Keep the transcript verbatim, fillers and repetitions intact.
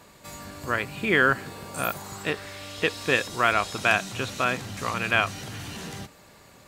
right here, uh, it, it fit right off the bat just by drawing it out.